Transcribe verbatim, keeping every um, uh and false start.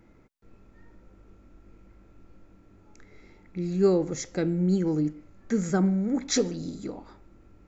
левушка милый ты замучил ее